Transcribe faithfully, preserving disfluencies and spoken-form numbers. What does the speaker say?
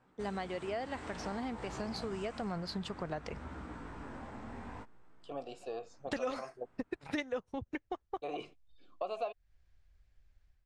La mayoría de las personas empiezan su día tomándose un chocolate. ¿Qué me dices? Me te, lo, te lo juro. O sea, ¿sabes?